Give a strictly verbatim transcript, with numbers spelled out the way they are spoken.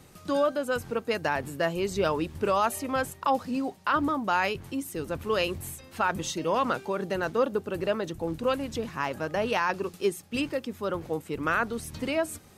todas as propriedades da região e próximas ao rio Amambai e seus afluentes. Fábio Chiroma, coordenador do Programa de Controle de Raiva da Iagro, explica que foram confirmados três